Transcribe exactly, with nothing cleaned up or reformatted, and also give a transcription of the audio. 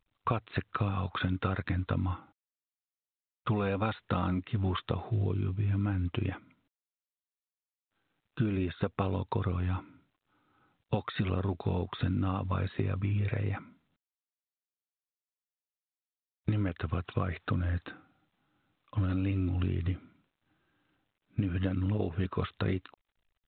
katsekaauksen tarkentama, tulee vastaan kivusta huojuvia mäntyjä. Kylissä palokoroja, oksilla rukouksen naavaisia viirejä. Nimet ovat vaihtuneet, olen linguliidi, nyhdän louhikosta itku.